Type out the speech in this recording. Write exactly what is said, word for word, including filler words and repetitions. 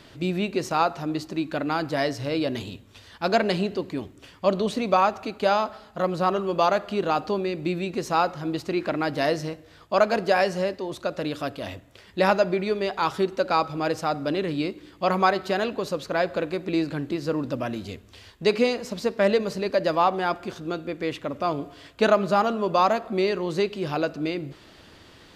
बीवी के साथ हम बिस्तरी करना जायज़ है या नहीं, अगर नहीं तो क्यों? और दूसरी बात कि क्या रमज़ानुल मुबारक की रातों में बीवी के साथ हम बिस्तरी करना जायज़ है, और अगर जायज़ है तो उसका तरीक़ा क्या है? लिहाजा वीडियो में आखिर तक आप हमारे साथ बने रहिए और हमारे चैनल को सब्सक्राइब करके प्लीज़ घंटी ज़रूर दबा लीजिए। देखें, सबसे पहले मसले का जवाब मैं आपकी खिदमत में पेश करता हूँ कि रमज़ानुल मुबारक में रोज़े की हालत में